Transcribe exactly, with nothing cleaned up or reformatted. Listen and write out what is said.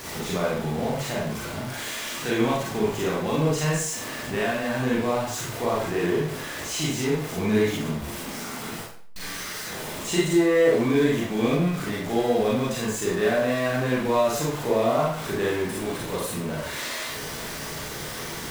보지 말고 체하니까. 자, 요만큼 볼게요. One more chance. 내 안의 하늘과 숲과 그대를. 시즈 오늘의 기분. 시즈의 오늘의 기분, 그리고 One more chance의 내 안의 하늘과 숲과 그대를 두고 듣고 왔습니다.